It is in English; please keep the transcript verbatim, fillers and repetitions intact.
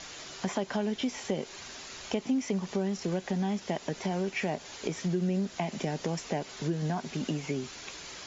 A psychologist said, getting Singaporeans to recognise that a terror threat is looming at their doorstep will not be easy.